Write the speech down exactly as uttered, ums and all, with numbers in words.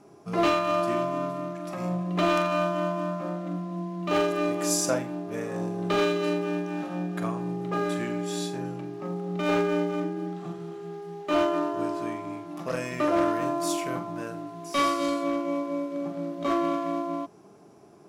Excitement gone too soon. With we play our instruments.